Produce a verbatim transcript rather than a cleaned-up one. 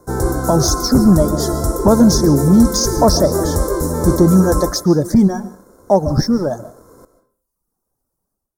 Els chutneys poden ser humits o secs i tenir una textura fina o gruixuda.